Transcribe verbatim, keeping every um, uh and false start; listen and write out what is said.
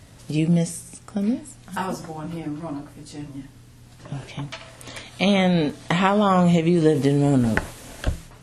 You, Miss Clemens? I was born here in Roanoke, Virginia. Okay. And how long have you lived in Roanoke?